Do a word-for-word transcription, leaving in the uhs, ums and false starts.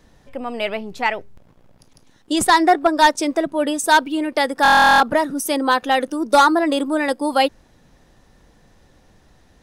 కార్యక్రమం నిర్వహించారు। ఈ సందర్భంగా చింతలపూడి సబ్ యూనిట్ అధికారి అబ్రార్ హుస్సేన్ మాట్లాడుతూ దోమల నిర్మూలనకు